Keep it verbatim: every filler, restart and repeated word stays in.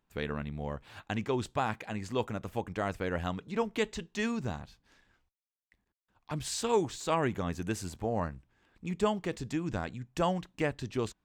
Vader anymore. And he goes back and he's looking at the fucking Darth Vader helmet. You don't get to do that. I'm so sorry, guys, that this is born. You don't get to do that. You don't get to just